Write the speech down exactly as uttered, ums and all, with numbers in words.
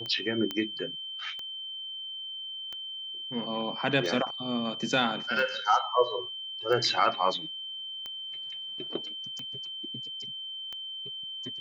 ماتش جامد جدا. اه حاجه يعني بصراحه تزعل فعلا. ثلاث ساعات عظمه، ثلاث ساعات عظمه.